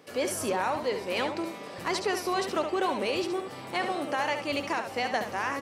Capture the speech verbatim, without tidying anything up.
especial do evento, as pessoas procuram mesmo é montar aquele café da tarde